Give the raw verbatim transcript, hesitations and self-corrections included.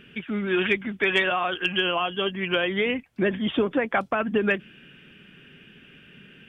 Ils ont récupéré l'argent du loyer, mais ils sont incapables de mettre